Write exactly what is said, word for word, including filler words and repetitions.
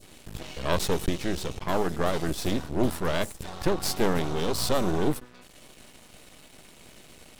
It also features a power driver's seat, roof rack, tilt steering wheel, sunroof,